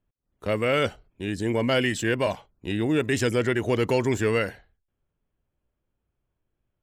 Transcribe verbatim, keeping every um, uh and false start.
凯文，你尽管卖力学吧，你永远别想在这里获得高中学位。